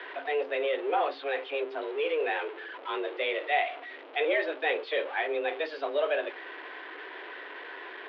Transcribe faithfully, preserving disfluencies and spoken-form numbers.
the things they needed most when it came to leading them on the day-to-day. And here's the thing, too. I mean, like, this is a little bit of the